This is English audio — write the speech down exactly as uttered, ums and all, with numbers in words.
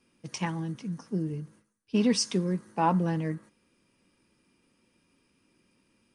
The talent included Peter Stewart, Bob Leonard,